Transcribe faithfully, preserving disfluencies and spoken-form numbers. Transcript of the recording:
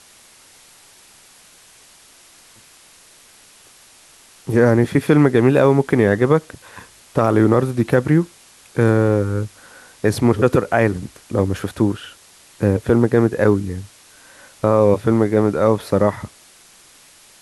يعني في فيلم جميل قوي ممكن يعجبك، بتاع ليوناردو دي كابريو. آه اسمه شاتر ايلاند، لو ما شفتوش. آه فيلم جامد قوي يعني. اه فيلم جامد قوي بصراحة.